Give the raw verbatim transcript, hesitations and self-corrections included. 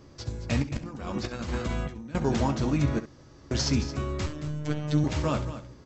and around, you'll never want to leave the seat. With dual front